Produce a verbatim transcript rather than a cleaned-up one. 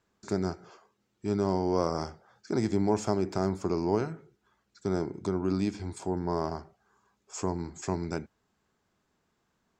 It's gonna, you know, uh, it's gonna give you more family time for the lawyer. It's gonna gonna relieve him from uh, from from that